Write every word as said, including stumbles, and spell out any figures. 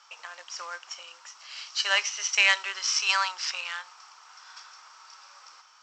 not absorb things. She likes to stay under the ceiling fan.